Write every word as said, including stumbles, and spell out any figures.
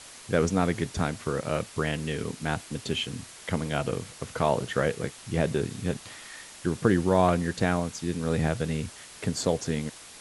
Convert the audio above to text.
that was not a good time for a brand new mathematician coming out of, of college, right? Like you had to, you had, you were pretty raw in your talents. You didn't really have any consulting